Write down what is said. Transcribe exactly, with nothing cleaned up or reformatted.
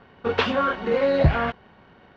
Can't